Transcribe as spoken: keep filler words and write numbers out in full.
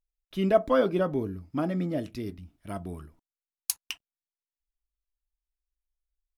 Kind apoyo gi rabolo, mane minyal tedi? Rabolo.